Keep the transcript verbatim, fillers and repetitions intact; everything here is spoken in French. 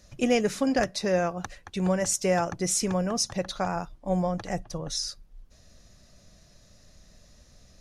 Il est le fondateur du monastère de Simonos Petra au mont Athos.